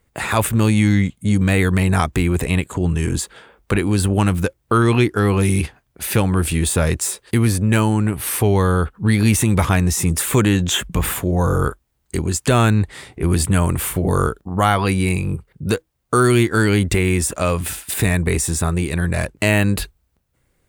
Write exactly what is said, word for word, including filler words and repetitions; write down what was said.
how familiar you may or may not be with Ain't It Cool News, but it was one of the early, early film review sites. It was known for releasing behind the scenes footage before it was done. It was known for rallying the early, early days of fan bases on the internet. And